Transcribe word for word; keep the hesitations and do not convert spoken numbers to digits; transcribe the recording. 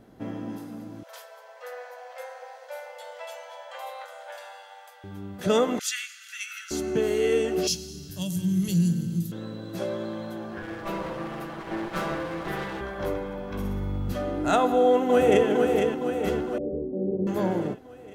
Come take this page of me. I won't win.